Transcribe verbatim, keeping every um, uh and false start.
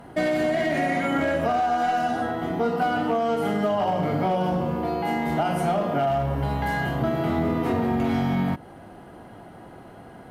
But that wasn't long ago, that's not now.